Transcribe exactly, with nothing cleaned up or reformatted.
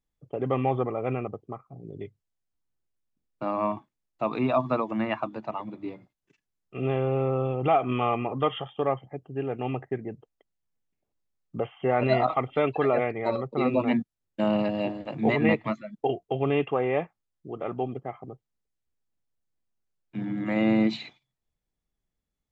تقريبا معظم الاغاني انا بسمعها يعني ليه. اه. طب ايه افضل اغنيه حبيتها لعمرو دياب؟ أه لا، ما ما اقدرش احصرها في الحته دي لان هم كتير جدا. بس يعني آه، حرفيا كل حاجات اغاني، يعني قريبه مثلا من آه اغنيه منك مثلا. اغنيه وياه والالبوم بتاعها مثلا. ماشي.